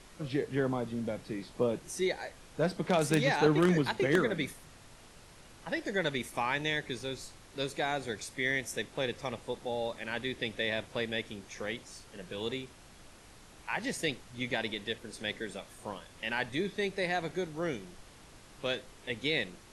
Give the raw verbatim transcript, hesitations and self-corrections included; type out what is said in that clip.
Je- Jeremiah Jean-Baptiste, but see, I, that's because see, they yeah, just their room was I think bare. They're gonna be, I think they're going to be fine there because those those guys are experienced. They've played a ton of football, and I do think they have playmaking traits and ability. I just think you got to get difference makers up front, and I do think they have a good room. But again,